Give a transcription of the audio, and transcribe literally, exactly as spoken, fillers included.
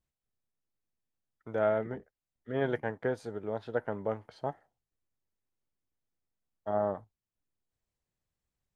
ده مي... مين اللي كان كسب الماتش ده؟ كان بنك صح؟ اه.